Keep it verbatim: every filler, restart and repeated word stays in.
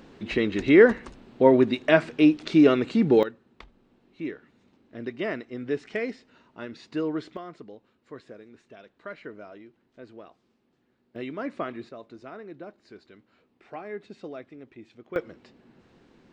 You change it here, or with the F eight key on the keyboard, here. And again, in this case, I'm still responsible for setting the static pressure value as well. Now you might find yourself designing a duct system prior to selecting a piece of equipment.